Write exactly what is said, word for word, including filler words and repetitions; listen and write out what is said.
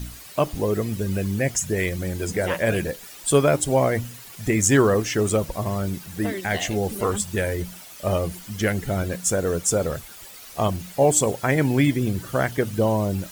upload them, then the next day Amanda's got to exactly. edit it. So that's why day zero shows up on the Thursday, actual first yeah. day of Gen Con, et cetera, et cetera. Um, also, I am leaving Crack of Dawn